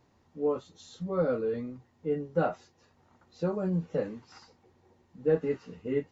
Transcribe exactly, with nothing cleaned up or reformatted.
was swirling in dust so intense that it hid